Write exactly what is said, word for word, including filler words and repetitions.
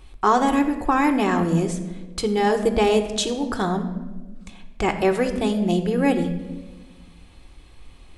All that I require now is to know the day that you will come, that everything may be ready.